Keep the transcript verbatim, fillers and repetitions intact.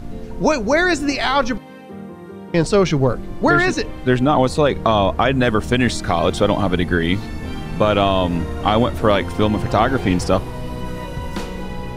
What, where is the algebra in social work? Where there's, is it? There's not. What's like, uh, I never finished college, so I don't have a degree. But um, I went for like film and photography and stuff.